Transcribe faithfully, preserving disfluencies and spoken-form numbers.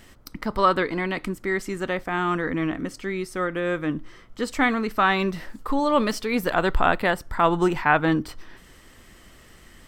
a couple other internet conspiracies that I found, or internet mysteries sort of, and just try and really find cool little mysteries that other podcasts probably haven't